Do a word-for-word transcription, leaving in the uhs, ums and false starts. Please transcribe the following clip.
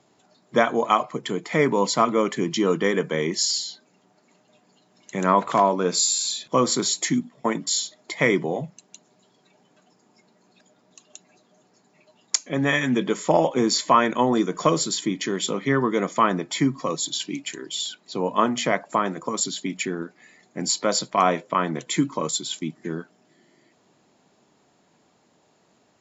that will output to a table. So I'll go to a geodatabase, and I'll call this closest two points table. And then the default is find only the closest feature. So here we're going to find the two closest features. So we'll uncheck find the closest feature and specify find the two closest feature.